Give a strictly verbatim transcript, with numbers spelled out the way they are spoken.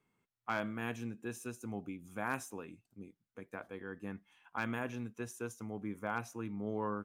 I imagine that this system will be vastly, let me make that bigger again. I imagine that this system will be vastly more